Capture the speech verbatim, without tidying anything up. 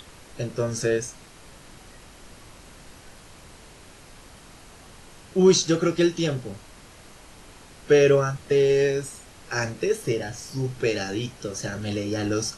Entonces... Uy, yo creo que el tiempo. Pero antes... Antes era súper adicto, o sea, me leía los